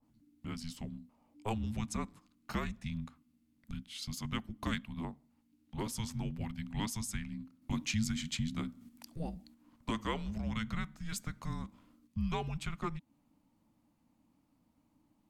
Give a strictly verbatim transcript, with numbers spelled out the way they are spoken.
Mi-a zis omul. Am învățat kiting. Deci să se dea cu kite-ul, da? Lasă snowboarding, lasă sailing. La cincizeci și cinci de ani. Wow. Dacă am vreun regret, este că n-am încercat nici